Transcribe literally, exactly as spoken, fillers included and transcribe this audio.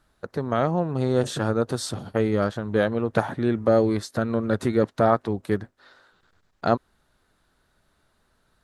أقدم معاهم هي الشهادات الصحية عشان بيعملوا تحليل بقى ويستنوا النتيجة بتاعته وكده.